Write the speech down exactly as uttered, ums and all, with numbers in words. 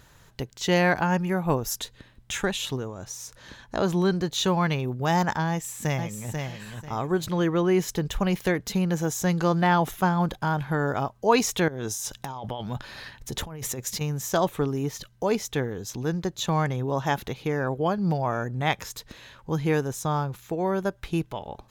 Chair. I'm your host, Trish Lewis. That was Linda Chorney, When I Sing. I sing. Uh, originally released in twenty thirteen as a single, now found on her uh, Oysters album. It's a twenty sixteen self-released Oysters. Linda Chorney. We'll have to hear one more next. We'll hear the song For the People.